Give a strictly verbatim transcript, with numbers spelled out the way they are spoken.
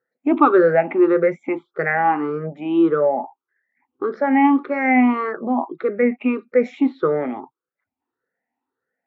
Io poi vedo anche delle bestie strane in giro, non so neanche, boh, che, be- che pesci sono.